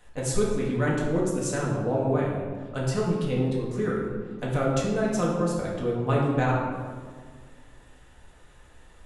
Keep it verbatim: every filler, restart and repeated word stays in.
And swiftly he ran towards the sound a long way, until he came into a clearing, and found two knights on horseback doing mighty battle.